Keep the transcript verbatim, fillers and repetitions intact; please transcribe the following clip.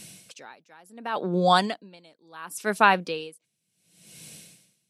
Dry. Dries in about one minute. Lasts for five days.